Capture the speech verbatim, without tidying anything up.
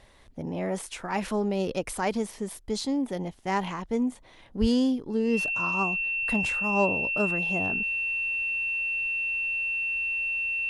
The merest trifle may excite his suspicions, and if that happens, we lose all control over him.